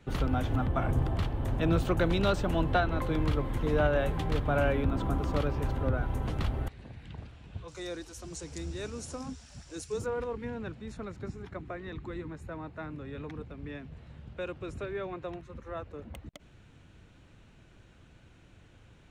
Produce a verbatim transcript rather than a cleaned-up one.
National Park. En nuestro camino hacia Montana tuvimos la oportunidad de, de parar ahí unas cuantas horas y explorar. Ok, ahorita estamos aquí en Yellowstone. Después de haber dormido en el piso en las casas de campaña, el cuello me está matando y el hombro también. Pero pues todavía aguantamos otro rato.